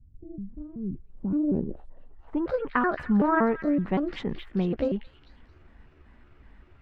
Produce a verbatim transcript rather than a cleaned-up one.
Very silent. Thinking out more inventions, maybe.